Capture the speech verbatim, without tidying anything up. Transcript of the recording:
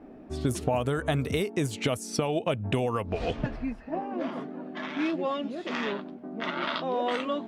his father, and it is just so adorable. He wants you. Oh, look